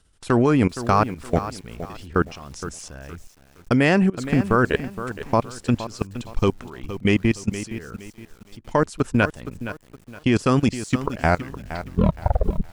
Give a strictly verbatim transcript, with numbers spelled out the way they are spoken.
Sir William Sir Scott William informs me that he heard Johnson say, "A man who is converted from Protestantism to Popery may be sincere. He parts with nothing. He is only superadmirable."